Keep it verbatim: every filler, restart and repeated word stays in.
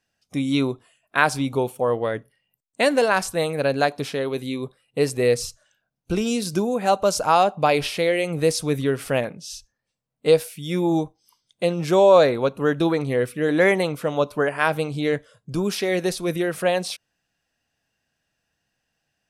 to you as we go forward. And the last thing that I'd like to share with you is this. Please do help us out by sharing this with your friends. If you enjoy what we're doing here, if you're learning from what we're having here, do share this with your friends.